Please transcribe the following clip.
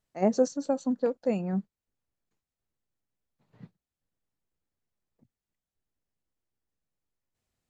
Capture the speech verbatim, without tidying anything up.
Essa é a sensação que eu tenho.